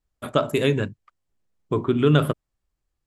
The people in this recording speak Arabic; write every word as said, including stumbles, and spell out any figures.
أخطأت أيضا، وكلنا